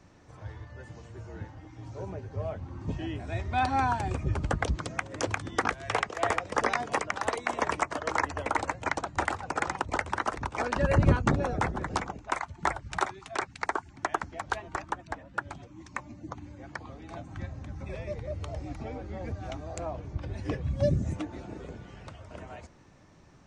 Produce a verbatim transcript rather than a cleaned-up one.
I request for cigarette. Oh my God. Cheese. Lain bahan. Kerja ni kat mana? Captain, captain.